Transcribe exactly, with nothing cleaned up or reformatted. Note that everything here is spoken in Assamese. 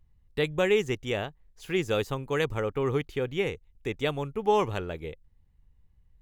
প্ৰত্যেকবাৰেই যেতিয়া শ্ৰী জয়শংকৰে ভাৰতৰ হৈ থিয় দিয়ে তেতিয়া মনটো বৰ ভাল লাগে।